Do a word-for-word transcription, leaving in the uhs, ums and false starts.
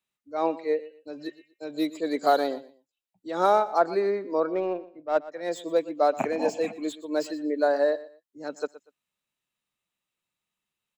गांव के नजदीक नजदीक से दिखा रहे हैं। यहाँ अर्ली मॉर्निंग की बात करें, सुबह की बात करें, जैसे ही पुलिस को मैसेज मिला है यहाँ तक